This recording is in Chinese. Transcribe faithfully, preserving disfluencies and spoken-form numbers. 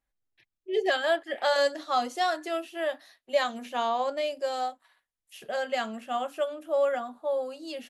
是想要吃，嗯，好像就是两勺那个，是呃，两勺生抽，然后一